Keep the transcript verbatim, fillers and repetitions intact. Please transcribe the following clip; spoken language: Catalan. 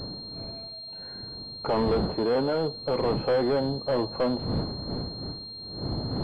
Com les sirenes arrosseguen el fons.